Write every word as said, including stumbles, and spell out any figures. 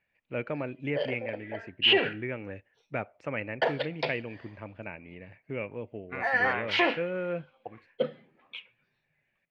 แล้วก็มาเรียบเรียงกันเป็นมิวสิกวิดีโอเป็นเรื่องเลยแบบสมัยนั้นคือไม่มีใครลงทุนทำขนาดนี้นะคือแบบโอ้โหแบบดูแล้วเออผม